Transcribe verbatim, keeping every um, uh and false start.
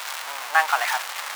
นั่งก่อนเลยครับ